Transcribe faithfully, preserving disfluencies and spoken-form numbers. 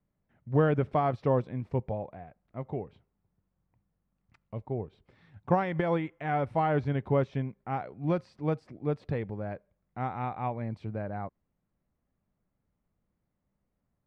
Where are the five stars in football at? Of course. Of course. Crying Belly uh, fires in a question. Uh, let's let's let's table that. I, I, I'll answer that out.